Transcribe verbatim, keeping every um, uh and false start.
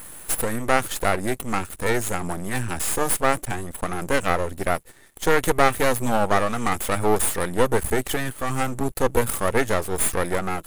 تا این بخش در یک مقطع زمانی حساس و تعیین کننده قرار گیرد، چرا که برخی از نوآوران مطرح استرالیا به فکر این خواهند بود تا به خارج از استرالیا نقل